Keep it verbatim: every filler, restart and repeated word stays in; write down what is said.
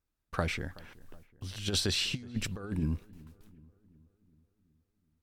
pressure. It's just this huge burden.